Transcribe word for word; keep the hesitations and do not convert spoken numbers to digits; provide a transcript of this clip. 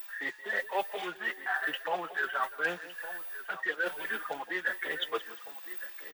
s'était opposé à Alphonse Desjardins quand il avait voulu fonder la Caisse